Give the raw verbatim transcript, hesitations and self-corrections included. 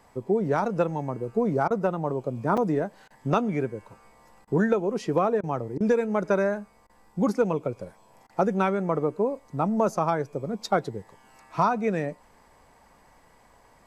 ಬೇಕು, ಯಾರು ಧರ್ಮ ಮಾಡಬೇಕು, ಯಾರು ದಾನ ಮಾಡ್ಬೇಕು ಅಂತ ಜ್ಞಾನೋದಯ ನಮ್ಗಿರಬೇಕು. ಉಳ್ಳವರು ಶಿವಾಲಯ ಮಾಡೋರು, ಇಲ್ದೇರು ಏನು ಮಾಡ್ತಾರೆ, ಗುಡಿಸ್ಲೆ ಮಲ್ಕೊಳ್ತಾರೆ. ಅದಕ್ಕೆ ನಾವೇನು ಮಾಡಬೇಕು, ನಮ್ಮ ಸಹಾಯಸ್ತವನ್ನು ಚಾಚಬೇಕು. ಹಾಗೆಯೇ